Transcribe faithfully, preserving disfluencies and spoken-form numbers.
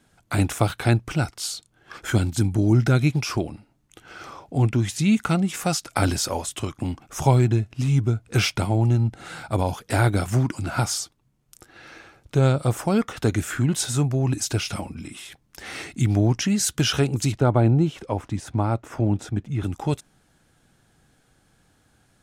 einfach kein Platz, für ein Symbol dagegen schon. Und durch sie kann ich fast alles ausdrücken, Freude, Liebe, Erstaunen, aber auch Ärger, Wut und Hass. Der Erfolg der Gefühlssymbole ist erstaunlich. Emojis beschränken sich dabei nicht auf die Smartphones mit ihren Kurz